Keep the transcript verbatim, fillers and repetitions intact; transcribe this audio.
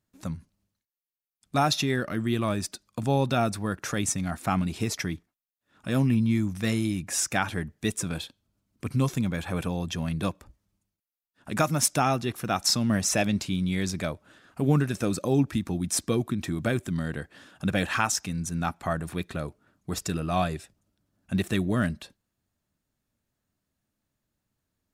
them. Last year I realised of all Dad's work tracing our family history, I only knew vague, scattered bits of it, but nothing about how it all joined up. I got nostalgic for that summer seventeen years ago. I wondered if those old people we'd spoken to about the murder and about Haskins in that part of Wicklow were still alive. And if they weren't,